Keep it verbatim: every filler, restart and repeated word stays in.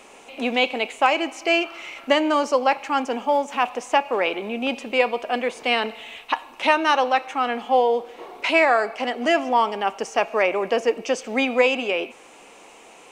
You make an excited state, then those electrons and holes have to separate, and you need to be able to understand, can that electron and hole pair, can it live long enough to separate, or does it just re-radiate?